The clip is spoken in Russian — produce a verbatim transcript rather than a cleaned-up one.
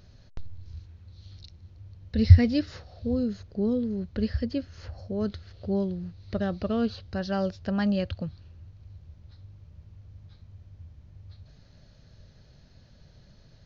приходи в хуй в голову приходи вход в голову пробрось пожалуйста монетку